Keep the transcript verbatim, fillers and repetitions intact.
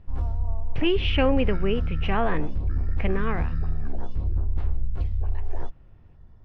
Please show me the way to Jalan Kenara.